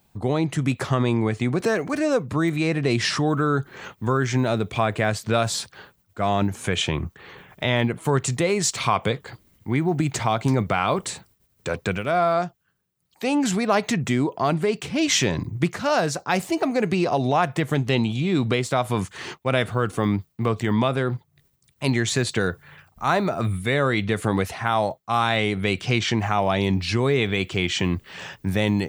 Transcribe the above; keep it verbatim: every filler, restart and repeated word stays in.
going to be coming with you with a with an abbreviated, a shorter version of the podcast, thus Gone Fishing. And for today's topic, we will be talking about da, da, da, da, things we like to do on vacation, because I think I'm going to be a lot different than you based off of what I've heard from both your mother and your sister. I'm very different with how I vacation, how I enjoy a vacation than